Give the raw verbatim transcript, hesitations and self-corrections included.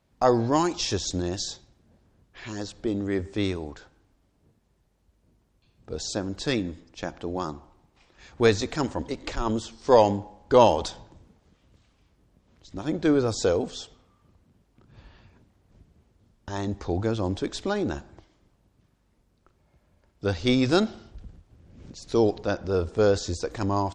a righteousness has been revealed. Verse seventeen, chapter one. Where does it come from? It comes from God. It's nothing to do with ourselves. And Paul goes on to explain that. The heathen, it's thought that the verses that come after